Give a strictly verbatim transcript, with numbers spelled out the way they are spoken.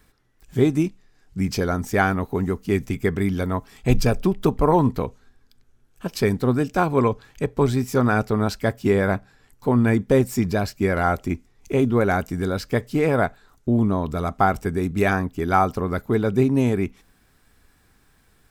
«Vedi?» dice l'anziano con gli occhietti che brillano. «È già tutto pronto!» Al centro del tavolo è posizionata una scacchiera con i pezzi già schierati e ai due lati della scacchiera, uno dalla parte dei bianchi e l'altro da quella dei neri,